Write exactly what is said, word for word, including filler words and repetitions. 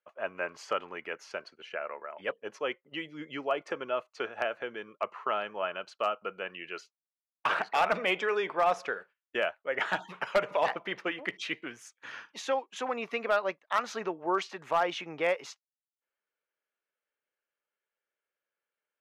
and then suddenly gets sent to the Shadow Realm. Yep. It's like, you you liked him enough to have him in a prime lineup spot, but then you just... on a Major League roster. Yeah. Like, out of all the people you could choose. So, so when you think about it, like, honestly, the worst advice you can get is